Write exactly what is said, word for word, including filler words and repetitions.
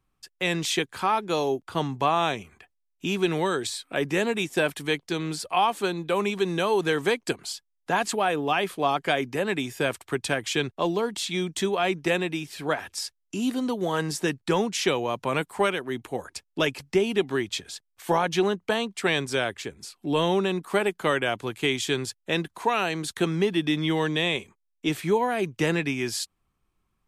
and Chicago combined. Even worse, identity theft victims often don't even know they're victims. That's why LifeLock Identity Theft Protection alerts you to identity threats, even the ones that don't show up on a credit report, like data breaches, fraudulent bank transactions, loan and credit card applications, and crimes committed in your name. If your identity is